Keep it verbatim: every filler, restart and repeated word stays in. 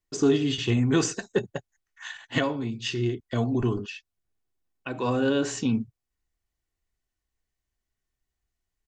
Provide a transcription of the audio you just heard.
Pessoas de gêmeos, realmente é um grude. Agora, sim,